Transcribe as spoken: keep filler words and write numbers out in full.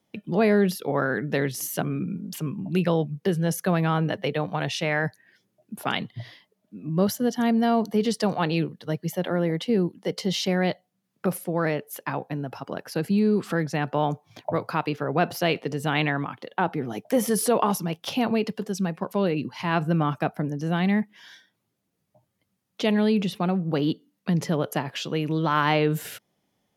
lawyers or there's some some legal business going on that they don't want to share, fine. Most of the time, though, they just don't want you, like we said earlier, too, that to share it before it's out in the public. So if you, for example, wrote copy for a website, the designer mocked it up, you're like, this is so awesome. I can't wait to put this in my portfolio. You have the mock-up from the designer. Generally, you just want to wait until it's actually live